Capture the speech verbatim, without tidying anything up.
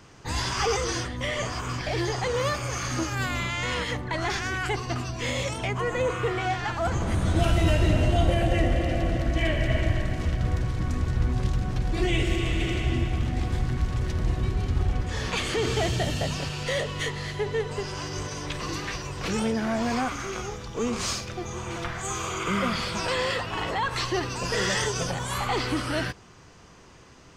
Anak! Anak! Ito na yung Juliana, oh! Buhatin natin! Buhatin natin! Bilis! Uy, may nanganganak! Uy! Anak!